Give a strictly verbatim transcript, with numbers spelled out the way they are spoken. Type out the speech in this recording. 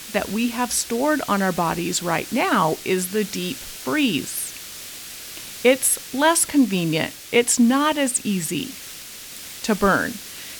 that we have stored on our bodies right now is the deep freeze. It's less convenient. It's not as easy to burn.